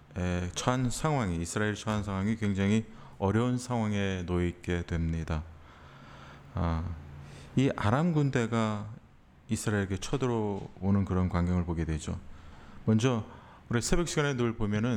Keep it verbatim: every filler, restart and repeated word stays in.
에, 처한 상황이 이스라엘 처한 상황이 굉장히 어려운 상황에 놓여 있게 됩니다. 아, 이 아람 군대가 이스라엘에게 쳐들어오는 그런 광경을 보게 되죠. 먼저 우리 새벽 시간에 늘 보면은